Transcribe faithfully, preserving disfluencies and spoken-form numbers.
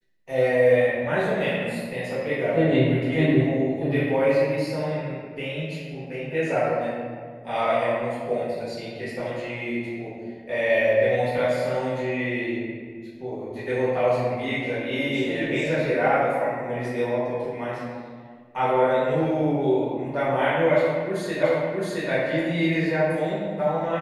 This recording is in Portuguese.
É, mais ou menos, tem essa pegada. Entendi, Porque entendi, o, o The entendi. Boys, eles são bem, tipo, bem pesado, né? Ah, em alguns pontos, assim, em questão de, tipo, é, demonstração de, tipo, de derrotar os inimigos ali. É Sim, bem sim. exagerado a forma como eles derrotam e tudo mais. Agora, no, no da Marvel, eu acho que por ser, acho que por ser daquele, eles já vão dar uma